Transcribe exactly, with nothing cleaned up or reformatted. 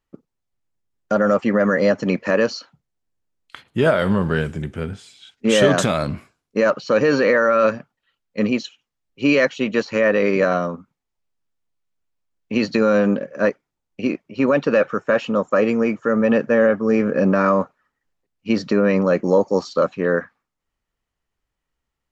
I don't know if you remember Anthony Pettis. Yeah, I remember Anthony Pettis. Yeah. Showtime. Yeah. So his era, and he's he actually just had a um, he's doing uh, he he went to that professional fighting league for a minute there, I believe, and now he's doing like local stuff here.